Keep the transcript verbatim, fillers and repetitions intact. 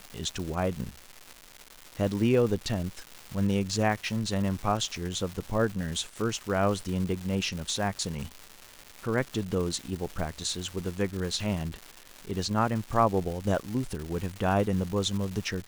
is to widen. Had Leo the Tenth, when the exactions and impostures of the Pardoners first roused the indignation of Saxony, corrected those evil practices with a vigorous hand, it is not improbable that Luther would have died in the bosom of the Church